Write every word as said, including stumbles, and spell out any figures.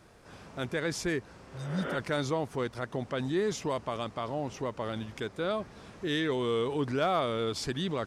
intéressés. huit à quinze ans, il faut être accompagné, soit par un parent, soit par un éducateur. Et euh, au-delà, euh, c'est libre.